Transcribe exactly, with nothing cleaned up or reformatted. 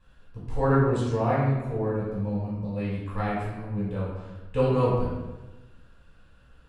The porter was drawing the cord at the moment Milady cried from her window, "Don't open!"